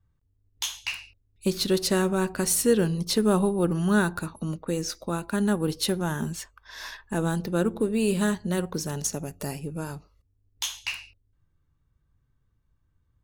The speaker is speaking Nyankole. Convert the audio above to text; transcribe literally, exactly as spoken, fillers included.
Ekiro kya bakasiro nikibaho buri mwaka omu kwezi kwa kana buri kibanza. Abantu barikubiiha nari kuzaanisa bataahi baabo.